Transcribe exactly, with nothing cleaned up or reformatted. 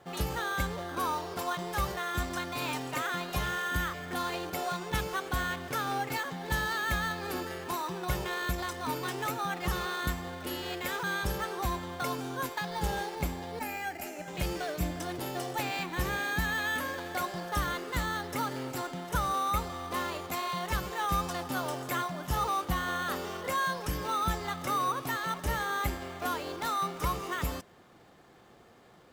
มีทางของนวลน้องนางมาแนบกายาปล่อยบ่วงนักขบาทเขารับล้างของนวลนางละออกมาโนราที่นางทั้งหกตกก็ตะลึงแล้วรีบปีนบึงขึ้นสู่เวหาสงสารนางคนสุดท้องได้แต่รำร้องและโศกเศร้าโศการ่างวิงวอนและขอตาเพลินปล่อยน้องของฉัน